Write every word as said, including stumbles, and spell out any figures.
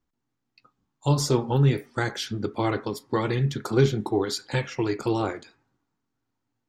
Also, only a fraction of the particles brought into collision course actually collide.